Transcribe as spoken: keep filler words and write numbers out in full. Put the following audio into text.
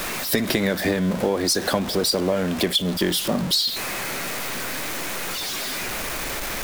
Thinking of him or his accomplice alone gives me goosebumps.